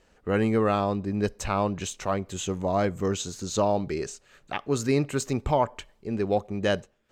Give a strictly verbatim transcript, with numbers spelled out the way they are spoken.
running around in the town just trying to survive versus the zombies. That was the interesting part in The Walking Dead.